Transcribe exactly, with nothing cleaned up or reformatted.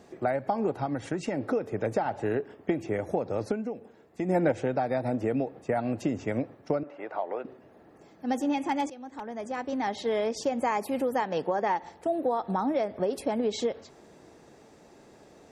来帮助他们实现个体的价值，并且获得尊重。今天的时大家谈节目将进行专题讨论。那么今天参加节目讨论的嘉宾呢，是现在居住在美国的中国盲人维权律师。